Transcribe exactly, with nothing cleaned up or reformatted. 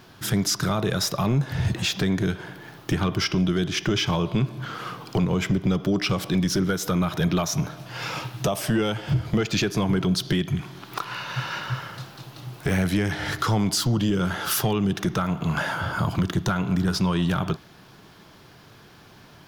fängt es gerade erst an. Ich denke, die halbe Stunde werde ich durchhalten und euch mit einer Botschaft in die Silvesternacht entlassen. Dafür möchte ich jetzt noch mit uns beten. Herr, wir kommen zu dir voll mit Gedanken, auch mit Gedanken, die das neue Jahr betreffen.